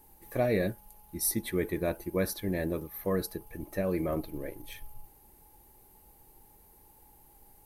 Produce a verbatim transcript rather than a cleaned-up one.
Traja is situated at the western end of the forested Penteli mountain range.